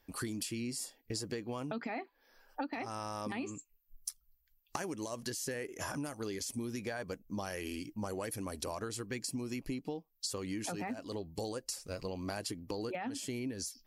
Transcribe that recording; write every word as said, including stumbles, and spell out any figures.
Cream cheese is a big one. Okay. Okay. Um, nice. I would love to say, I'm not really a smoothie guy, but my my wife and my daughters are big smoothie people. So usually okay. that little bullet, that little magic bullet yeah. machine is